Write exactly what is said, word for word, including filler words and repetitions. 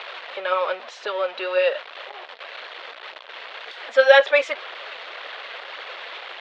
you know, and still undo it. So that's basically